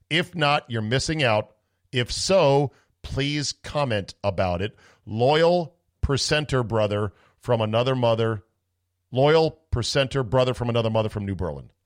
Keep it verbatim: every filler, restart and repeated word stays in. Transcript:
If not, you're missing out. If so, please comment about it. Loyal Percenter brother from another mother. Loyal Percenter brother from another mother from New Berlin.